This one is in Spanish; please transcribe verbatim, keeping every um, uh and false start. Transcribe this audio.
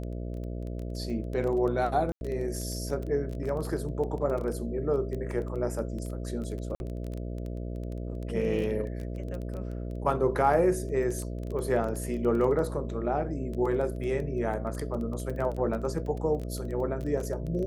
Sí, pero volar es, digamos que es un poco, para resumirlo, tiene que ver con la satisfacción sexual. Ok, eh, qué loco. Cuando caes es, o sea, si lo logras controlar y vuelas bien, y además que cuando uno sueña volando, hace poco soñé volando y hacía